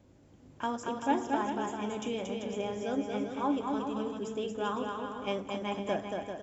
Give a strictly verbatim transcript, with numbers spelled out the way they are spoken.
I was impressed by his energy and enthusiasm and how he continued to stay grounded and connected.